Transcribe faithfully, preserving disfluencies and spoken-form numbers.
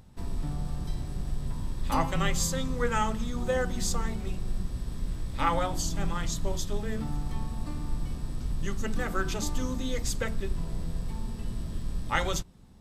How can I sing without you there beside me? How else am I supposed to live? You could never just do the expected. I was